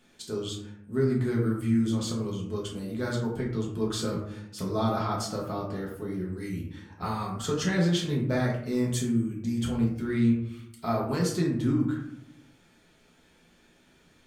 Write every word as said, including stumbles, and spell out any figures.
Those really good reviews on some of those books, man. You guys go pick those books up. It's a lot of hot stuff out there for you to read. Um, so transitioning back into D twenty-three, uh, Winston Duke